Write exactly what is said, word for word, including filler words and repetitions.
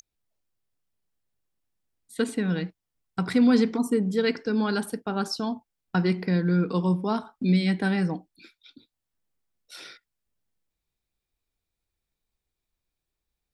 Ça, c'est vrai. Après, moi, j'ai pensé directement à la séparation avec euh, le au revoir, mais tu as raison.